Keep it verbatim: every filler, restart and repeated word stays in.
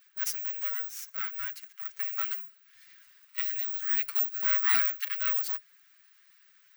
Nelson Mandela's uh, nineteenth birthday in London, and it was really cool because I arrived and I was on